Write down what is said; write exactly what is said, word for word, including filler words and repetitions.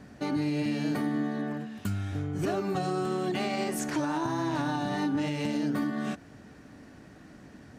The moon is climbing.